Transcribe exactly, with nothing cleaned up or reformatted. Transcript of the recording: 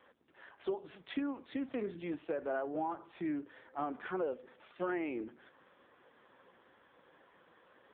So, so two two things Jesus said that I want to um, kind of frame